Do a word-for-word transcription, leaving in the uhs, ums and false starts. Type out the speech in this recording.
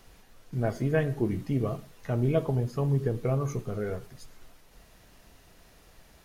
Nacida en Curitiba, Camila comenzó muy temprano su carrera artística.